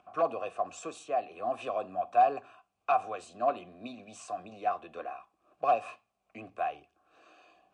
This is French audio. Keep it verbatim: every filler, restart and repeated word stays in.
plan de réforme sociale et environnementale avoisinant les mille huit cents milliards de dollars. Bref, une paille.